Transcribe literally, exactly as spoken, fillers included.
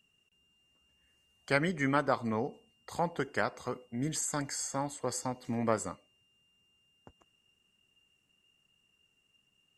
Cami du Mas d'Arnaud, trente-quatre mille cinq cent soixante Montbazin